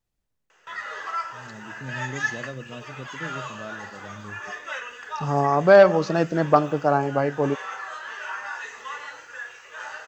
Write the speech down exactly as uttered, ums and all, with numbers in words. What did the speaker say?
हाँ, जिसमें हम लोग ज्यादा बदमाशी करते थे वो संभाल लेता था हम लोग को। हाँ अबे उसने इतने बंक कराए भाई कॉलेज।